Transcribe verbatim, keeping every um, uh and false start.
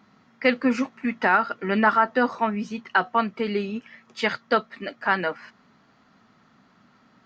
Quelques jours plus tard, le narrateur rend visite à Pantelei Tchertopkhanov.